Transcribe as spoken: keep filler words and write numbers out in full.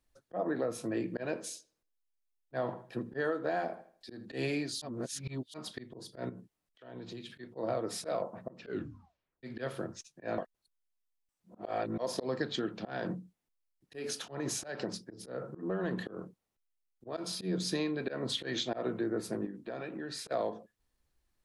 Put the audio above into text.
probably less than eight minutes. Now, compare that to days how many months people spend trying to teach people how to sell. Okay. Big difference. And, uh, and also look at your time. It takes twenty seconds. It's a learning curve. Once you've seen the demonstration how to do this and you've done it yourself,